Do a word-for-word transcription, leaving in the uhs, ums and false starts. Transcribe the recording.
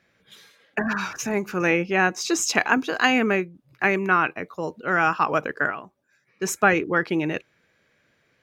Oh, thankfully, yeah, it's just ter- I'm just I am a I am not a cold or a hot weather girl, despite working in it.